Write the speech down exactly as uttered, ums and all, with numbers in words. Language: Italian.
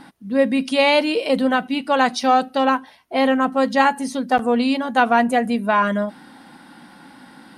Due bicchieri ed una piccola ciotola erano appoggiati sul tavolino davanti al divano.